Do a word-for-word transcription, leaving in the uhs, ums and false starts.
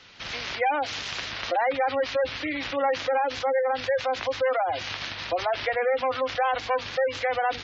justicia, traiga a nuestro espíritu la esperanza de grandezas futuras, por las que debemos luchar con fe inquebrantable.